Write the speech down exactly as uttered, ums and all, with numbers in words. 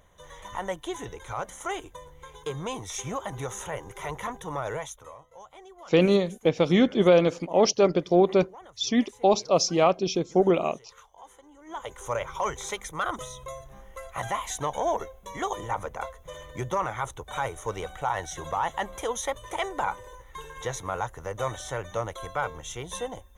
And I give you the card free. It means you and your friend can come to my restaurant or anyone. Fanny referiert über eine vom Aussterben bedrohte südostasiatische Vogelart. Often you like for a whole six months. And that's not all. Look, Lavaduck, you don't have to pay for the appliance you buy until September. Just my luck, they don't sell doner kebab machines in it.